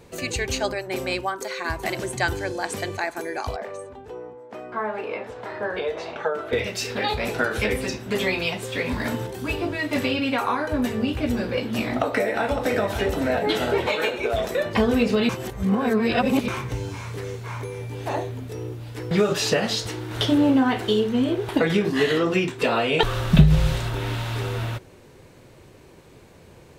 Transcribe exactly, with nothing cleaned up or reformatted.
future children they may want to have, and it was done for less than five hundred dollars. Carly, it's perfect. It's perfect. It's perfect. Perfect. It's the, the dreamiest dream room. We could move the baby to our room and we could move in here. Okay, I don't think I'll fit in that. Uh, Eloise, what do you... Why are we up here? You obsessed? Can you not even? Are you literally dying?